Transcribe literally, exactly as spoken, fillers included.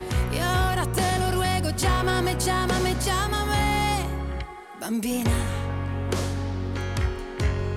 E ora te lo ruego, chiamami, chiamami, chiamami, bambina.